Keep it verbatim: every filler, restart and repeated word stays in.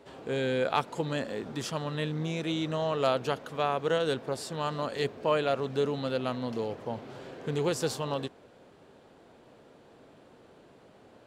Eh, ha come, diciamo, nel mirino la Jacques Vabre del prossimo anno e poi la Route des Roumes dell'anno dopo. Quindi queste sono